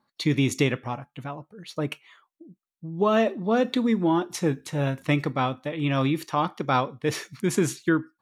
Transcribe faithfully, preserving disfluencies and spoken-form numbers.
to these data product developers? Like, what what do we want to to think about that? You know, you've talked about this. This is your